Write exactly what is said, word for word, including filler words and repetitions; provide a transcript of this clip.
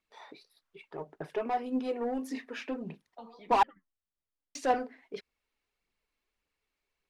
Ich, ich glaube, öfter mal hingehen lohnt sich bestimmt. Auf jeden Fall. Ich dann, ich